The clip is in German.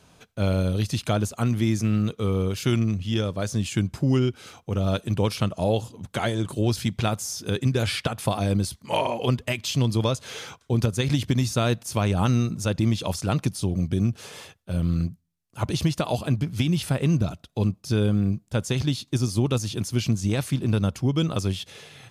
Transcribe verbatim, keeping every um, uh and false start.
Äh, richtig geiles Anwesen, äh, schön hier, weiß nicht, schön Pool oder in Deutschland auch, geil, groß, viel Platz, äh, in der Stadt vor allem ist oh, und Action und sowas. Und tatsächlich bin ich seit zwei Jahren, seitdem ich aufs Land gezogen bin, ähm, habe ich mich da auch ein wenig verändert. Und ähm, tatsächlich ist es so, dass ich inzwischen sehr viel in der Natur bin. Also ich